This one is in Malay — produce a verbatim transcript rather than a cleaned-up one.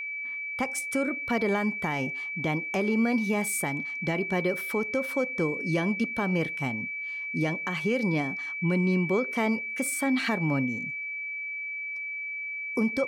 Tekstur pada lantai dan elemen hiasan daripada foto-foto yang dipamerkan, yang akhirnya menimbulkan kesan harmoni. Untuk